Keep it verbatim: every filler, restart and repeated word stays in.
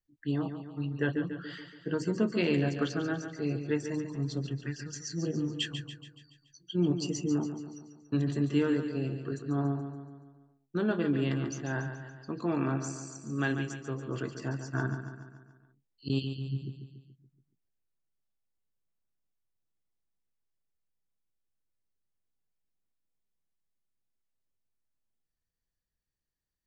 mío, muy interno, pero siento que las personas que crecen con sobrepeso sí sufren mucho, sufren muchísimo, en el sentido de que, pues, no no lo ven bien, o sea, son como más mal vistos, los rechazan y